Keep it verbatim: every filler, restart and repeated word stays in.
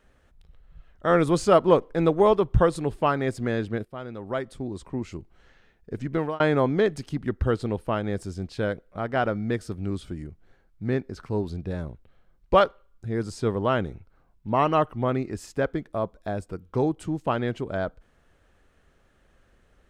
Earners, what's up? Look, in the world of personal finance management, finding the right tool is crucial. If you've been relying on Mint to keep your personal finances in check, I got a mix of news for you. Mint is closing down. But here's a silver lining. Monarch Money is stepping up as the go-to financial app